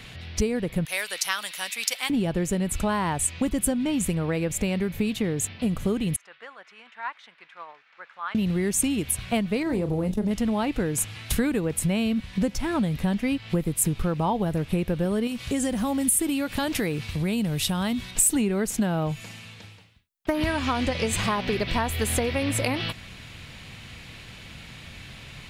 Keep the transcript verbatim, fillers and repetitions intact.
Dare to compare the Town and Country to any others in its class with its amazing array of standard features, including stability and traction control, reclining rear seats, and variable intermittent wipers. True to its name, the Town and Country, with its superb all-weather capability, is at home in city or country, rain or shine, sleet or snow. Thayer Honda is happy to pass the savings and